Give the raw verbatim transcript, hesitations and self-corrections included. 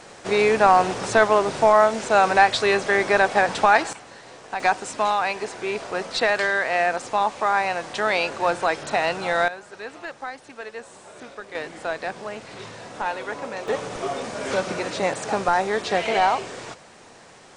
Viewed on several of the forums. Um, it actually is very good. I've had it twice. I got the small Angus beef with cheddar and a small fry and a drink was like ten euros. It is a bit pricey, but it is super good, so I definitely highly recommend it. So if you get a chance to come by here, check it out.